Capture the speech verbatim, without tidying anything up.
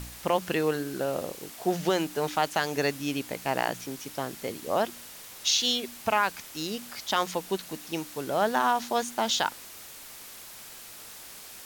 propriul uh, cuvânt în fața îngrădirii pe care a simțit-o anterior și, practic, ce am făcut cu timpul ăla a fost așa.